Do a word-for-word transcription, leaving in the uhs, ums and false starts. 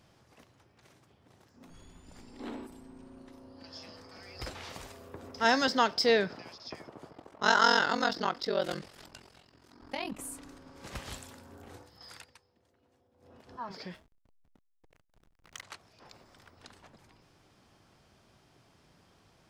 I almost knocked two. I, I almost knocked two of them. Thanks. Okay.